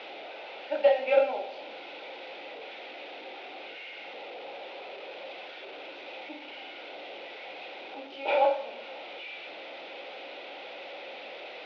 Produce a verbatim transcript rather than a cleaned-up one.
когда ты вернулся. Интересно.